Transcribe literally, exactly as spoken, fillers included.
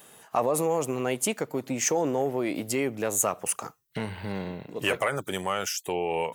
а возможно найти какую-то еще новую идею для запуска. Угу. Вот Я так. правильно понимаю, что